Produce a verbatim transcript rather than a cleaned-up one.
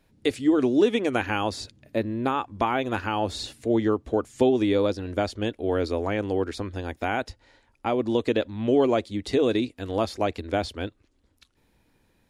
if you're living in the house and not buying the house for your portfolio as an investment or as a landlord or something like that, I would look at it more like utility and less like investment.